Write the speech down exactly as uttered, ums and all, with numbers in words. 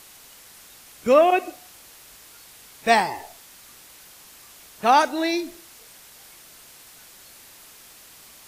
Good, bad. Godly,